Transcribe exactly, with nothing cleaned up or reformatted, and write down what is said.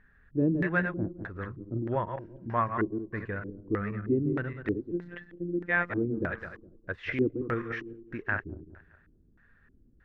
Then they went up to the wall, Margaret's figure growing dim and distant in the gathering dusk as she approached the attic.